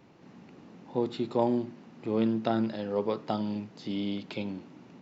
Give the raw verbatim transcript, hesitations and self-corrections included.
Ho Chee Kong Joel Tan and Robert Tan Jee Keng